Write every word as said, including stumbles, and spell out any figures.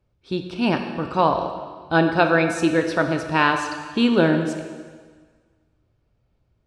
He can't recall. Uncovering secrets from his past, he learns